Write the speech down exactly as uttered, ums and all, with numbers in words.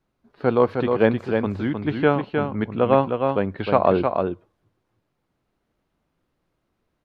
verläuft die Grenze von südlicher und mittlerer Fränkischer Alb.